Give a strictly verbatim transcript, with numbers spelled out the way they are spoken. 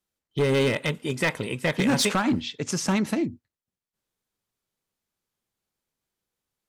Yeah, yeah, yeah. And exactly, exactly. Isn't that think- strange? It's the same thing.